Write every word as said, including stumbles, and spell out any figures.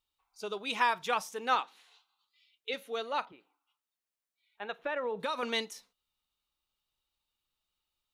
so that we have just enough, if we're lucky. And the federal government